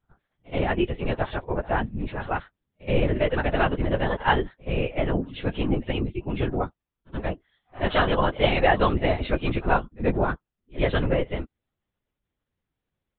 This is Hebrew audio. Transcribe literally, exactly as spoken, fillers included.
עדי תשימי אותה עכשיו פה בצד, נשלח לך. אז בעצם הכתבה הזאת מדברת על אילו שווקים נמצאים בסיכון של בועה. אוקיי? אפשר לראות באדום זה שווקים שכבר בבועה. יש לנו בעצם